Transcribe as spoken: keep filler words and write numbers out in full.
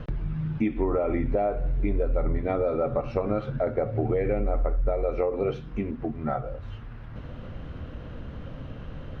i pluralitat indeterminada de persones a què pogueren afectar les ordres impugnades.